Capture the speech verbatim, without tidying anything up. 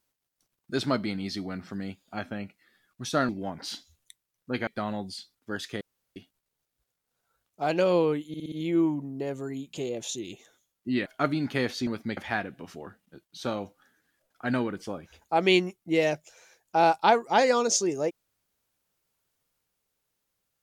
This might be an easy win for me, I think. We're starting once. Like McDonald's versus K F C. I know you never eat K F C. Yeah, I've eaten K F C with Mc. I've had it before, so I know what it's like. I mean, yeah. Uh, I I honestly like